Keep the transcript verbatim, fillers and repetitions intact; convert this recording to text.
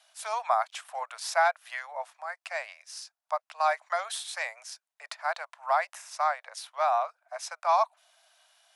So much for the sad view of my case. But like most things, it had a bright side as well as a dark one.